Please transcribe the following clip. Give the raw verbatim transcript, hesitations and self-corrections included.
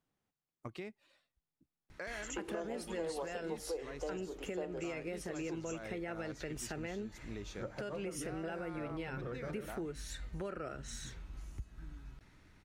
Ok? A través dels vels amb què l'embriaguesa li embolcallava el pensament, tot li semblava llunyà, difús, borrós.